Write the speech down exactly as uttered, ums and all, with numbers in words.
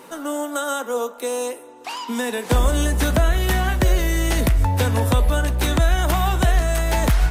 ना रोके मेरे ढोल जुदाइयां दी तेनू खबर कि